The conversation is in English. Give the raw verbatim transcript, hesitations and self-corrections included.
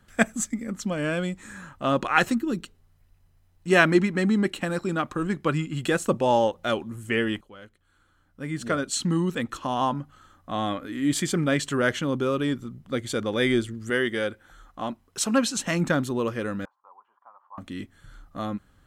as against Miami. Uh, but I think like, yeah, maybe maybe mechanically not perfect, but he, he gets the ball out very quick. Like he's kind of yeah. smooth and calm. Uh, you see some nice directional ability. Like you said, the leg is very good. Um, sometimes his hang time's a little hit or miss, which is kind of funky. Um,